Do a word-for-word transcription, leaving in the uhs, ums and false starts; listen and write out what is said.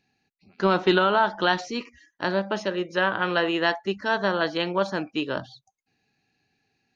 Com a filòleg clàssic es va especialitzar en la didàctica de les llengües antigues.